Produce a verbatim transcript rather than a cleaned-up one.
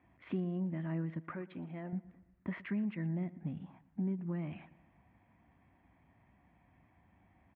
Seeing that I was approaching him, the stranger met me midway.